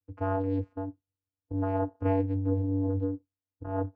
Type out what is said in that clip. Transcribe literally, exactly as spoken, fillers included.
Paulista, o maior prédio do mundo.